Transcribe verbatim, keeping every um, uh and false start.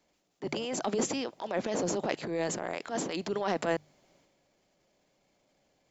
the thing is, obviously, all my friends also quite curious, alright, cause like you don't know what happened.